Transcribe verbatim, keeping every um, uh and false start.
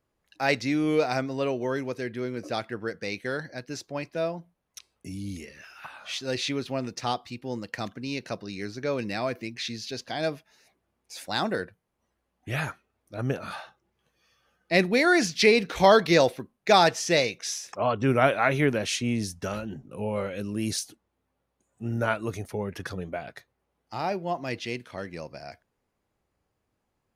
I do. I'm a little worried what they're doing with Doctor Britt Baker at this point, though. Yeah. She, like, she was one of the top people in the company a couple of years ago, and now I think she's just kind of floundered. Yeah. I mean, uh... and where is Jade Cargill, for God's sakes? Oh, dude, I, I hear that she's done, or at least not looking forward to coming back. I want my Jade Cargill back.